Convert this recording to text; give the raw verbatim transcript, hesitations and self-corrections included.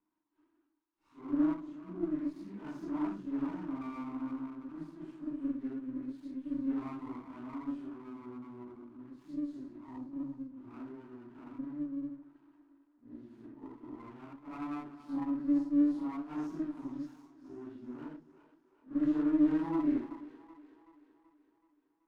Voilà un petit peu mon lexique. Ah, c'est vrai, je dirais, euh, qu'est-ce que je peux te dire du lexique? Tu me diras, quoi. Alors, je, le lexique, c'est des grands mots, allez, calme, mais je fais quoi pour rien, pas, sans le business, sur un assez touriste, je dirais. Mais j'avais bien demandé.